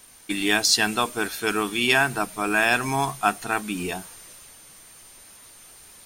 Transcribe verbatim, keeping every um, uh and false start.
Si andò per ferrovia da Palermo a Trabia.